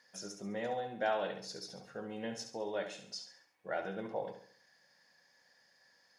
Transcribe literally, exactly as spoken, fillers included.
This is the mail-in balloting system for municipal elections, rather than polling.